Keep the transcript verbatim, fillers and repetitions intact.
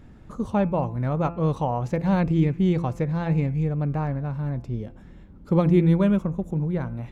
คือคอยบอกนะว่าแบบเออขอเซตห้านาทีนะพี่ขอเซตห้านาทีนะพี่แล้วมันได้ไหมล่ะห้านาทีอ่ะคือบางทีนี้เว้นเป็นคนควบคุมทุกอย่างไง